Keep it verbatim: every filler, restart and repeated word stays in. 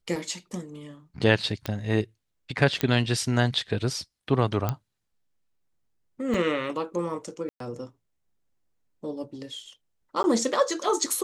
Gerçekten mi ya? Gerçekten. E, birkaç gün öncesinden çıkarız. Dura dura. Hmm, bak bu mantıklı geldi. Olabilir. Ama işte bir azıcık azıcık